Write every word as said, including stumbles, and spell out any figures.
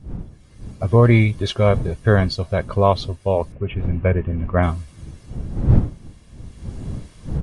I've already described the appearance of that colossal bulk which is embedded in the ground.